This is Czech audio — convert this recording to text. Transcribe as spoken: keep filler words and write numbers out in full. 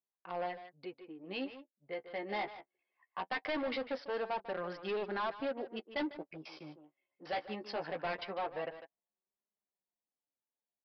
ale dity ny, dete ne. A také můžete sledovat rozdíl v nápěvu i tempu písně, zatímco Hrbáčova ver